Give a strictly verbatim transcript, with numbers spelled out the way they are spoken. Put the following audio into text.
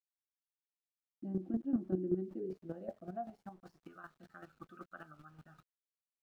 La encuentro notablemente visionaria, con una visión positiva acerca del futuro para la humanidad.